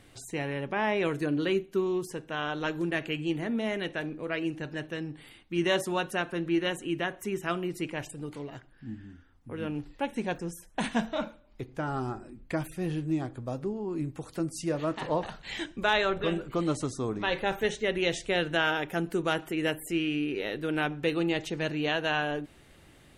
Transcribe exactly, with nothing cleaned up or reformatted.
Zer ere bai, ordeon leituz eta lagunak egin hemen, eta orain interneten bidez, WhatsAppen bidez, idatziz, haunitz ikasten dutola. Mm-hmm. Ordeon, praktikatuz. Eta kafesneak badu importantzia bat hor? Bai, ordeon. Konda zozori. Bai, kafesneari esker da kantu bat idatzi duna Begoña Etxeberria da